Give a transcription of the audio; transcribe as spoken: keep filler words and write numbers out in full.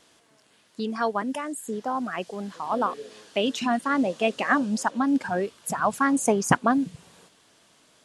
然後搵間士多買罐可樂，比唱番嚟嘅假五十蚊佢找番四十蚊